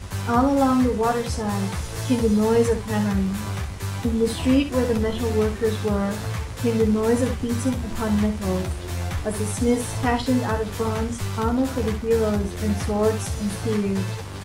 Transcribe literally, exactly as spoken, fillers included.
All along the waterside came the noise of hammering. In the street where the metal workers were came the noise of beating upon metals, as the smiths fashioned out of bronze armor for the heroes and swords and spears.